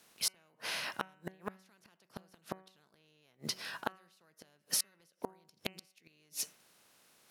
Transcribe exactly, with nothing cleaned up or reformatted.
So um, many restaurants had to close, unfortunately, and other sorts of service-oriented industries